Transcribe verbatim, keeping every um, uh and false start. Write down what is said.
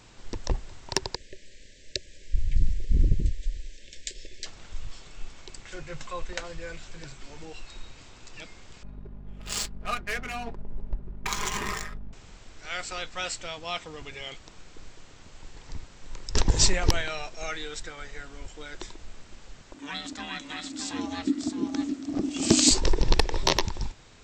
Good difficulty on again. It is global. Yep. Oh, damn it all! I accidentally pressed uh, locker room again. Let's see how my uh, audio is doing here real quick. Audio's doing nice and solid.